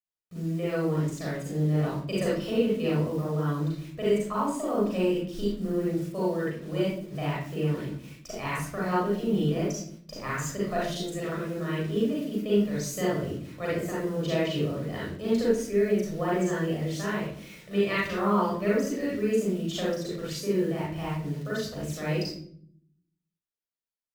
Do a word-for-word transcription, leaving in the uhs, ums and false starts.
No one starts in the middle. It's okay to feel overwhelmed, but it's also okay to keep moving forward with that feeling, to ask for help if you need it, to ask the questions that are on your mind, even if you think they're silly or that someone will judge you over them, and to experience what is on the other side. I mean, after all, there was a good reason you chose to pursue that path in the first place, right?